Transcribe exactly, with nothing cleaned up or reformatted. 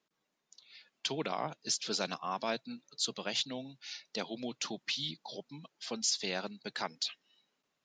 Toda ist für seine Arbeiten zur Berechnung der Homotopiegruppen von Sphären bekannt.